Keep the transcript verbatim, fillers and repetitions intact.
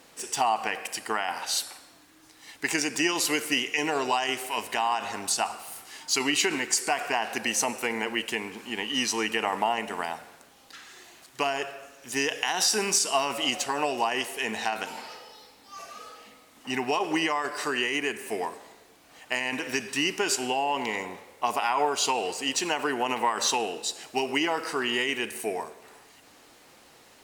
It's a topic to grasp because it deals with the inner life of God himself. So we shouldn't expect that to be something that we can, you know, easily get our mind around. But the essence of eternal life in heaven, you know, what we are created for, and the deepest longing of our souls, each and every one of our souls, what we are created for,